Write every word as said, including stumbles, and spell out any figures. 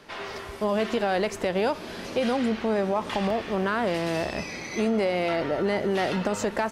On retire l'extérieur et donc vous pouvez voir comment on a euh, une des, dans ce cas